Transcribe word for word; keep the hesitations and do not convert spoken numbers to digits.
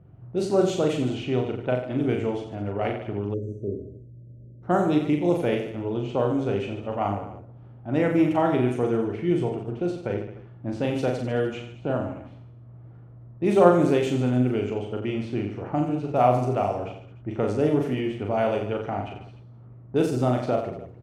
This legislation is a shield to protect individuals and their right to religious freedom. Currently, people of faith and religious organizations are vulnerable, and they are being targeted for their refusal to participate in same-sex marriage ceremonies. These organizations and individuals are being sued for hundreds of thousands of dollars because they refuse to violate their conscience. This is unacceptable.